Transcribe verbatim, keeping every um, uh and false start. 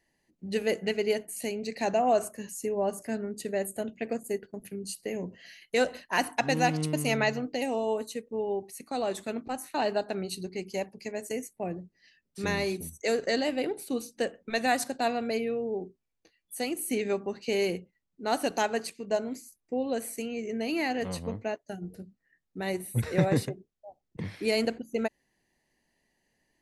deve- deveria ser indicada ao Oscar, se o Oscar não tivesse tanto preconceito com filme de terror. Eu, a- apesar que, tipo assim, é mais um Hum, terror, tipo, psicológico. Eu não posso falar exatamente do que que é, porque vai ser spoiler. sim, sim. Mas eu, eu levei um susto, mas eu acho que eu tava meio sensível, porque, nossa, eu tava, tipo, dando uns pulos, assim, e nem era, tipo, Aham. pra tanto. Mas eu achei... E ainda por cima